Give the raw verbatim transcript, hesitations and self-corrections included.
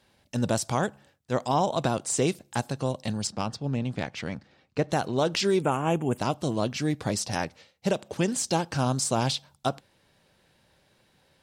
And the best part? They're all about safe, ethical, and responsible manufacturing. Get that luxury vibe without the luxury price tag. Hit up quince.com slash up.